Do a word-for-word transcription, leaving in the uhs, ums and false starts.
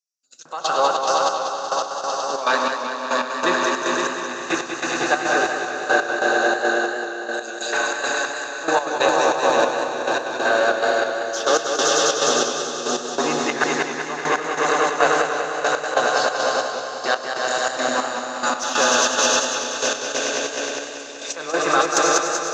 دلوقتي معاك